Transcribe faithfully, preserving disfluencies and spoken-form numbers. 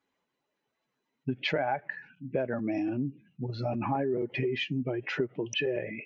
The track "Better Man" was on high rotation by Triple J.